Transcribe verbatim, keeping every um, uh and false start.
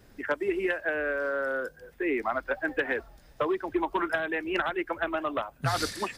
الانتخابيه هي آه سي معناتها انتهت. تويكم كما يقولوا الاعلاميين عليكم امان الله، قاعده مش